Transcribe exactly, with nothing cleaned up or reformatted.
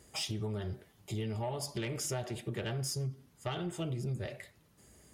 Abschiebungen, die den Horst längsseitig begrenzen, fallen von diesem weg.